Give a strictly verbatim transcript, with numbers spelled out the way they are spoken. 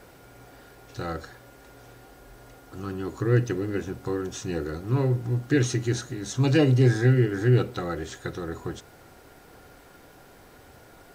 Так. Оно не укроете, вымерзнет половина снега. Ну, персики, смотря где живет, живет товарищ, который хочет.